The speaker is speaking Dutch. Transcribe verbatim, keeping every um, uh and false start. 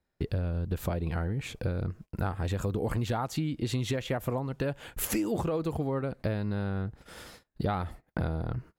uh, de Fighting Irish. Uh, nou, hij zegt ook, de organisatie is in zes jaar veranderd. Hè? Veel groter geworden. En uh, ja, uh,